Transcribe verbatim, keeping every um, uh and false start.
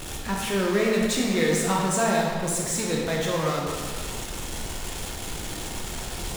After a reign of two years, Ahaziah was succeeded by Joram.